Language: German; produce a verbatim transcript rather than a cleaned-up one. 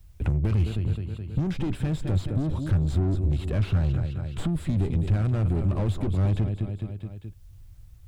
berichten. Nun steht fest, das Buch kann so nicht erscheinen. Zu viele Interna würden ausgebreitet